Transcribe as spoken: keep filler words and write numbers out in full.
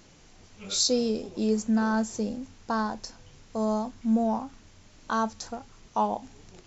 She is nothing but a more, after all.